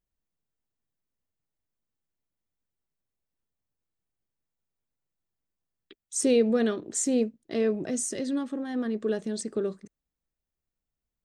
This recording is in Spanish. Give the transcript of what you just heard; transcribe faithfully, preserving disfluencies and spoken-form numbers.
Sí, bueno, sí, eh, es, es una forma de manipulación psicológica.